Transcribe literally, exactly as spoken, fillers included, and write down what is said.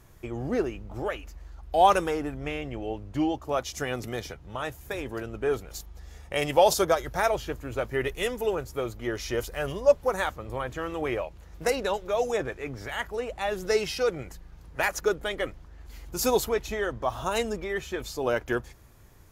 A really great automated manual dual clutch transmission, my favorite in the business. And you've also got your paddle shifters up here to influence those gear shifts, and look what happens when I turn the wheel. They don't go with it, exactly as they shouldn't. That's good thinking. This little switch here behind the gear shift selector